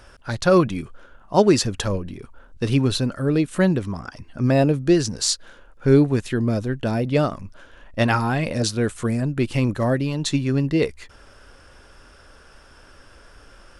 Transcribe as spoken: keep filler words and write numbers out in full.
I told you, always have told you, that he was an early friend of mine, a man of business, who, with your mother, died young, and I, as their friend, became guardian to you and Dick.